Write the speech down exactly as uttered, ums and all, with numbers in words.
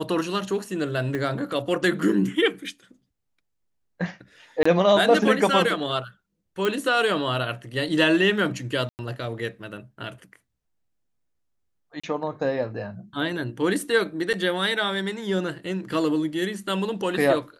Motorcular çok sinirlendi kanka. Kaportaya güm diye yapıştı. Elemanı Ben aldılar de direkt polisi kaporta. arıyorum o ara. Polisi arıyorum o ara artık. Yani ilerleyemiyorum çünkü adamla kavga etmeden artık. İş o noktaya geldi yani. Aynen. Polis de yok. Bir de Cevahir A V M'nin yanı. En kalabalık yeri, İstanbul'un, polis Kıya yok.